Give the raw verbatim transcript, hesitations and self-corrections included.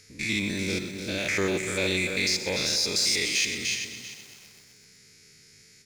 being in the Natural Valley Baseball Association.